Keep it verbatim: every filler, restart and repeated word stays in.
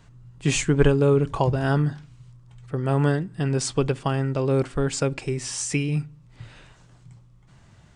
distributed load called M for moment, and this will define the load for subcase C.